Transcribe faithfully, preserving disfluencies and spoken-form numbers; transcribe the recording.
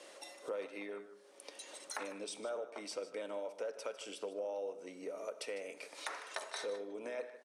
right here. And this metal piece I bent off, that touches the wall of the uh, tank. So when that